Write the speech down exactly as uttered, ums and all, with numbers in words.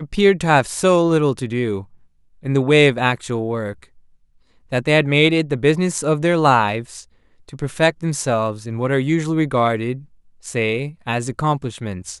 appeared to have so little to do in the way of actual work, that they had made it the business of their lives to perfect themselves in what are usually regarded, say, as accomplishments.